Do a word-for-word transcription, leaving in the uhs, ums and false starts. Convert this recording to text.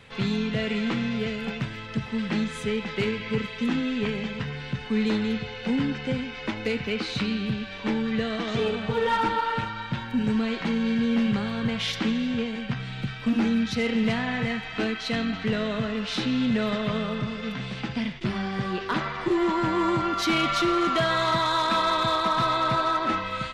Filarie, tu culise de hârtie, cu linii, puncte, pete și culori. Numai inima mea știe cum din cerneală făceam flori și nori. Dar vai, acum ce ciudat